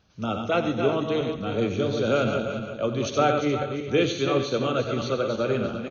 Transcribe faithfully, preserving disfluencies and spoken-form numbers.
na tarde de ontem na região serrana. É o destaque deste final de semana aqui em Santa Catarina.